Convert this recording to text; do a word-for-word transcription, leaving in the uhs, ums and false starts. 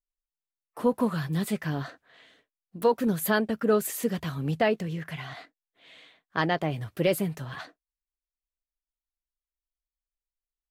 ココがなぜか僕のサンタクロース姿を見たいと言うから、あなたへのプレゼントは